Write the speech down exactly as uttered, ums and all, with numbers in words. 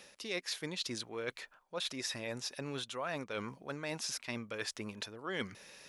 T X finished his work, washed his hands, and was drying them when Mansus came bursting into the room.